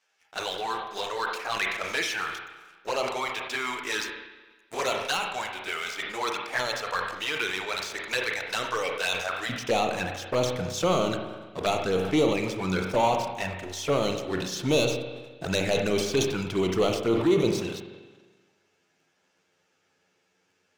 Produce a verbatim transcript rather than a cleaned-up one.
and the Lenoir County Commissioners, what I'm going to do is, what I'm not going to do is ignore the parents of our community when a significant number of them have reached out and expressed concern about their feelings when their thoughts and concerns were dismissed and they had no system to address their grievances.